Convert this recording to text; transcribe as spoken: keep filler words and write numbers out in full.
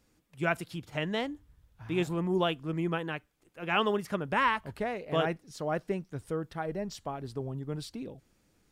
you have to keep ten then? Because uh, Lemieux, like, Lemieux might not – like, I don't know when he's coming back. Okay, and I, so I think the third tight end spot is the one you're going to steal.